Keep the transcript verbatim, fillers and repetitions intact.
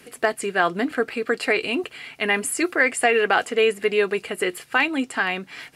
It's Betsy Veldman for Paper Tray Ink, and I'm super excited about today's video because it's finally time